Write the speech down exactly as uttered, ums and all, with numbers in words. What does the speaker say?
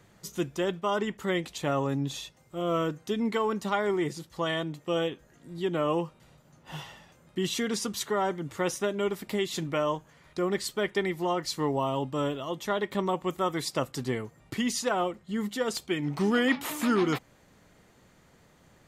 It's the dead body prank challenge. Uh, didn't go entirely as planned, but, you know. Be sure to subscribe and press that notification bell. Don't expect any vlogs for a while, but I'll try to come up with other stuff to do. Peace out, you've just been Grapefruit.